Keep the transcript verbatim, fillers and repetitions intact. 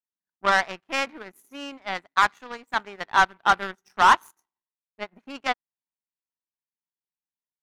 where a kid who is seen as actually somebody that others trust, that he gets